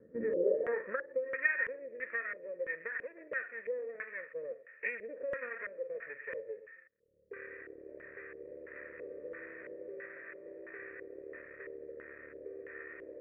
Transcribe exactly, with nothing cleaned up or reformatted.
من باید اینجوری کار انجام بدم و همین نتیجه رو همین کنم اینجوری کار انجام به تکلیف کرده.